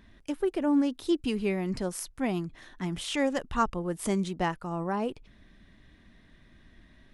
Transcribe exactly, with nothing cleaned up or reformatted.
If we could only keep you here until spring, I'm sure that Papa would send you back all right.